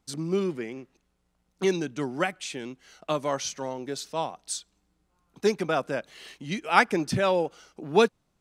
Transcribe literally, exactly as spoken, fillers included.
is moving in the direction of our strongest thoughts. Think about that. You, I can tell what